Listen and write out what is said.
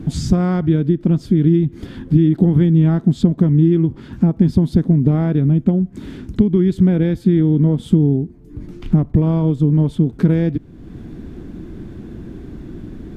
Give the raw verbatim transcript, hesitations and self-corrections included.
sábia de transferir, de conveniar com São Camilo, a atenção secundária, né? Então, tudo isso merece o nosso aplauso, o nosso crédito.